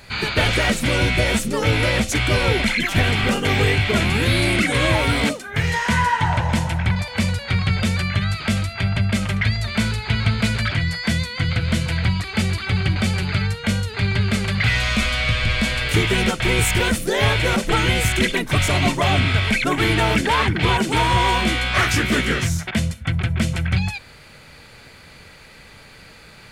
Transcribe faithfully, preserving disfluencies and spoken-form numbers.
There's no, there's nowhere to go. You can't run away from me, no. Keeping the peace, cause they're the police. Keeping crooks on the run, the Reno nine one one. Action figures!